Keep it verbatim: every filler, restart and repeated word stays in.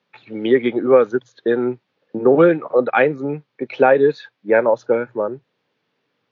Mir gegenüber sitzt in Nullen und Einsen gekleidet Jan-Oskar Höfmann.